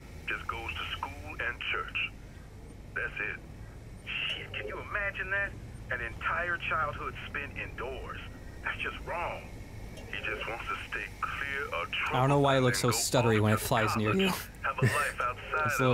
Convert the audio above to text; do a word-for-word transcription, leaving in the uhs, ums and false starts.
Just goes to school and church. That's it. Shit, can you imagine that? An entire childhood spent indoors. That's just wrong. He just wants to stay clear of trouble. I don't know why it looks so stuttery when it flies near you. Have a life outside.